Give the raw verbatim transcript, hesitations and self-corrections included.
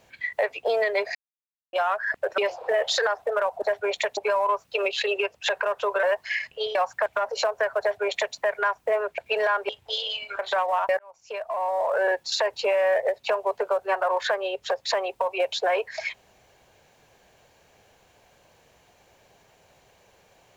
w innych w dwa tysiące trzynastym roku chociażby jeszcze białoruski myśliwiec przekroczył grę i Oskar w dwa tysiące chociażby jeszcze czternastym w Finlandii i oskarżała Rosję o trzecie w ciągu tygodnia naruszenie jej przestrzeni powietrznej.